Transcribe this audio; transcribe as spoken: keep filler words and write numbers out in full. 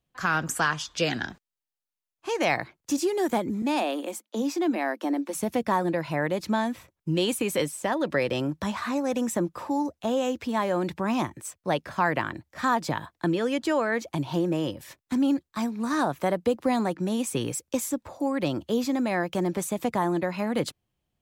com slash Jana. Hey there. Did you know that May is Asian American and Pacific Islander Heritage Month? Macy's is celebrating by highlighting some cool A A P I-owned brands like Cardon, Kaja, Amelia George, and Hey Mave. I mean, I love that a big brand like Macy's is supporting Asian American and Pacific Islander heritage.